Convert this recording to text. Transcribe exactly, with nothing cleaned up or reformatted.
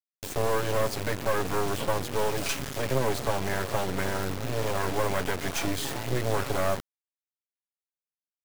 For, you know, it's a big part of her responsibility. They can always call me or call the mayor, and, you know, or one of my deputy chiefs. We can work it out.